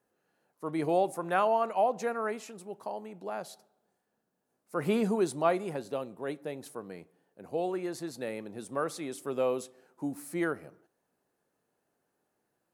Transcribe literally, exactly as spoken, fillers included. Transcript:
For behold, from now on all generations will call me blessed. For he who is mighty has done great things for me, and holy is his name, and his mercy is for those who fear him.